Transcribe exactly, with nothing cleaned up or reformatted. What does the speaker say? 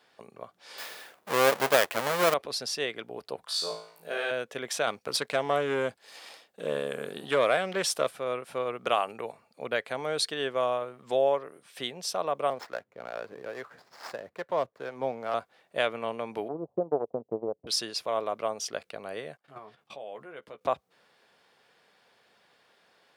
Och det där kan man göra på sin segelbåt också. Eh, till exempel så kan man ju eh, göra en lista för, för brand då. Och där kan man ju skriva var finns alla brandsläckarna. Jag är säker på att många, även om de bor i sin båt, inte vet precis var alla brandsläckarna är. Ja. Har du det på ett papper?